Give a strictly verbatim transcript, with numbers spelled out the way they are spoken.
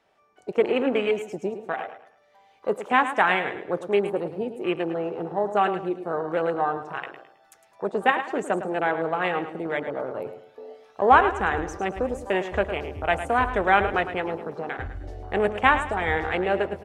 It can even be used to deep fry. It's cast iron, which means that it heats evenly and holds on to heat for a really long time, which is actually something that I rely on pretty regularly. A lot of times, my food is finished cooking, but I still have to round up my family for dinner. And with cast iron, I know that the